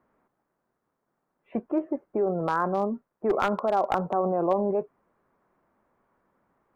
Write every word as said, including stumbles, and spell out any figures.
Ŝi kisis tiun manon, kiu ankoraŭ antaŭnelonge